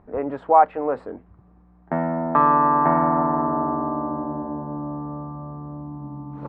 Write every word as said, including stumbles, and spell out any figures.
and just watch and listen.